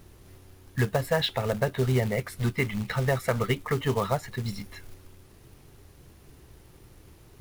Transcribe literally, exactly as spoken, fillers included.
Le passage par la batterie annexe dotée d'une traverse à briques clôturera cette visite.